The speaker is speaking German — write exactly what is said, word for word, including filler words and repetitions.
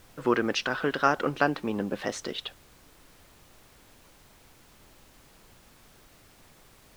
wurde mit Stacheldraht und Landminen befestigt.